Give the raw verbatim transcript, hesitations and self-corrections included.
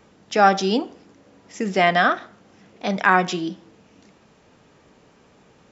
Georgene, Susana, and Argie.